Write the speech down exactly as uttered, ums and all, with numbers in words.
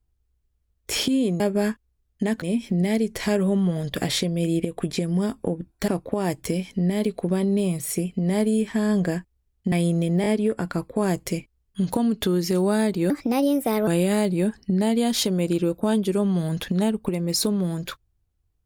tihinaba nari tihariho omuntu ashemereire kugemwa obutakakwate nari kuba n'ensi nari ihanga naine naryo akakwate nk'omutuuze waaryo nari enzarwa yaryo nari ashemereirwe kwangira omuntu nari kuremesa omuntu